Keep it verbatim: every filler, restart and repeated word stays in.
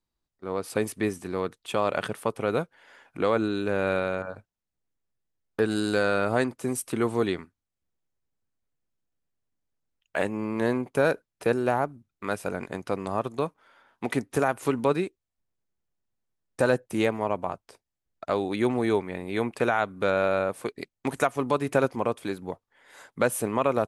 اللي هو الساينس بيزد اللي هو اتشهر اخر فتره ده، اللي هو ال ال هاي انتنسيتي لو فوليوم. ان انت تلعب مثلا انت النهارده ممكن تلعب فول بودي تلات ايام ورا بعض، او يوم ويوم، يعني يوم تلعب آه، ف- ممكن تلعب فول بودي ثلاث مرات في الاسبوع، بس المره اللي